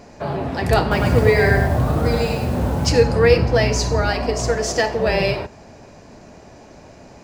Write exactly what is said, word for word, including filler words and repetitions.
I got my career really to a great place where I could sort of step away